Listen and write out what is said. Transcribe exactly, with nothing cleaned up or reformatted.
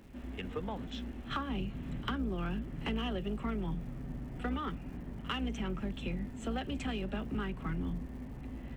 in Vermont. Hi, I'm Laura, and I live in Cornwall, Vermont. I'm the town clerk here, so let me tell you about my Cornwall.